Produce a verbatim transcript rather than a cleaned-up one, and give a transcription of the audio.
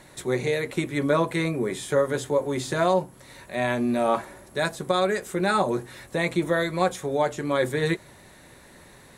We're here to keep you milking. We service what we sell, and uh, that's about it for now. Thank you very much for watching my video.